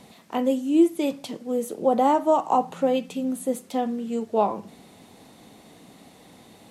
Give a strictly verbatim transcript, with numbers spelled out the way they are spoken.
and use it with whatever operating system you want.